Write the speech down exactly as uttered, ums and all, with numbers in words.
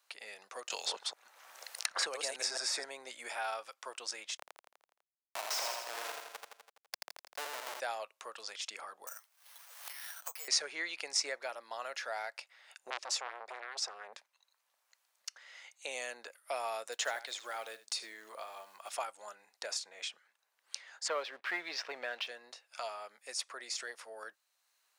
in Pro Tools. So again, this is assuming that you have Pro Tools H D without Pro Tools H D hardware. Okay, so here you can see I've got a mono track with a surround panel assigned, and uh, the track is routed to um, a five one destination. So as we previously mentioned, um, it's pretty straightforward